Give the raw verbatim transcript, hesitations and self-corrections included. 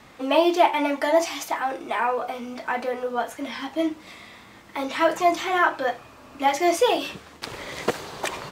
I made it and I'm going to test it out now, and I don't know what's going to happen and how it's going to turn out, but let's go see.